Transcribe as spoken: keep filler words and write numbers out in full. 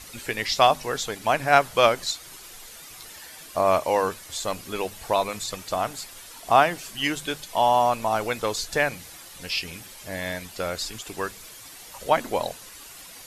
unfinished software, so it might have bugs uh, or some little problems sometimes. I've used it on my Windows ten machine, and uh, seems to work quite well.